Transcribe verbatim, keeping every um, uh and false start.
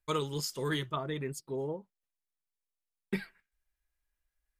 wrote a little story about it in school.